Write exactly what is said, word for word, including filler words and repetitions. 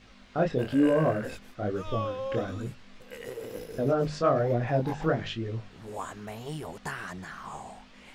I think you are, I replied dryly. And I'm sorry I had to thrash you. 我没有大脑，